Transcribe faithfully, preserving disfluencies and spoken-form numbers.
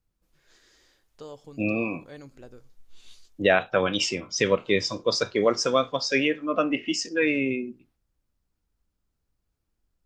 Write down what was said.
todo junto Mm, en un plato. ya está buenísimo. Sí, porque son cosas que igual se pueden conseguir no tan difíciles y,